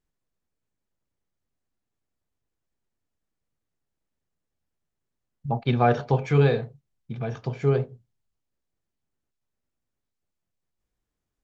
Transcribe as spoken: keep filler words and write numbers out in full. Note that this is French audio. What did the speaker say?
Donc il va être torturé. Il va être torturé.